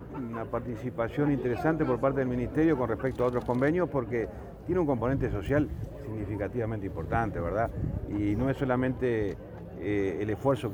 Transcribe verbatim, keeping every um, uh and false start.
Una participación interesante por parte del Ministerio con respecto a otros convenios porque tiene un componente social significativamente importante, ¿verdad? Y no es solamente eh, el esfuerzo